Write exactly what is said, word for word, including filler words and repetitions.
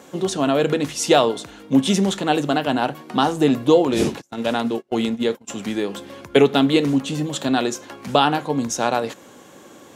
se van a ver beneficiados. Muchísimos canales van a ganar más del doble de lo que están ganando hoy en día con sus videos, pero también muchísimos canales van a comenzar a dejar